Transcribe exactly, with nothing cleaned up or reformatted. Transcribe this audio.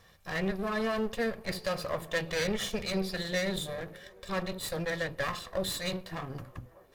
Eine Variante ist das auf der dänischen Insel Læsø traditionelle Dach aus Seetang.